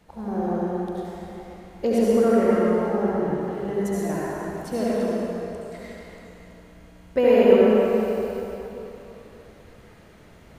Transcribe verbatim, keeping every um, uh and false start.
con ese problema con el encerrado, ¿cierto? Pero